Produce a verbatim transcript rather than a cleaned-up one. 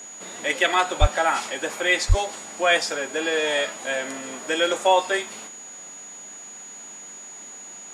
è chiamato baccalà ed è fresco, può essere delle, ehm, delle lofote